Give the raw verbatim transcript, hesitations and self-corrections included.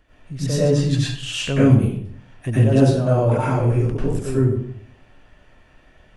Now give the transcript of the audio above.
He says he's stony and doesn't know how he'll pull through.